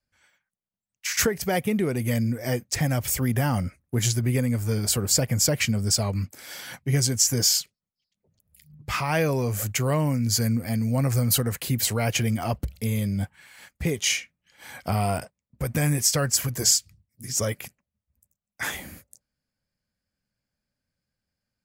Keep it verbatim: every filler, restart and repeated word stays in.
tricked back into it again at ten up, three down, which is the beginning of the sort of second section of this album, because it's this pile of drones and, and one of them sort of keeps ratcheting up in pitch. Uh, but then it starts with this, these like,